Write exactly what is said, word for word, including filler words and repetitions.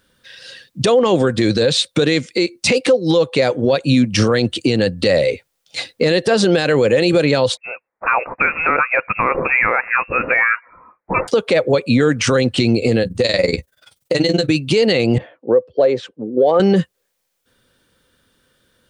Don't overdo this, but if it, take a look at what you drink in a day. And it doesn't matter what anybody else. Look at what you're drinking in a day. And in the beginning, replace one